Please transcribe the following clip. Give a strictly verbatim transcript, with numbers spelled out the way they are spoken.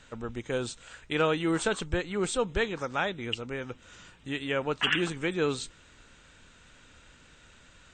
because you know you were such a bit, you were so big in the nineties. I mean, you, you know, with the music videos.